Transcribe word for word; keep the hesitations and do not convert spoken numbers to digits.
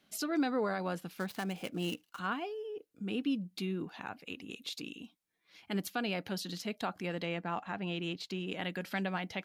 I still remember where I was the first time it hit me. I maybe do have A D H D. And it's funny, I posted a TikTok the other day about having A D H D, and a good friend of mine texted